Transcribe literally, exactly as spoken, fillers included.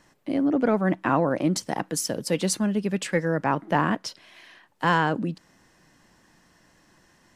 a little bit over an hour into the episode. So I just wanted to give a trigger about that. Uh, we